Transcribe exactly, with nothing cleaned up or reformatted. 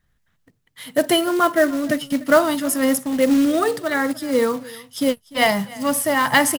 Eu tenho uma pergunta que, que provavelmente você vai responder muito melhor do que eu, que, que é, você, assim,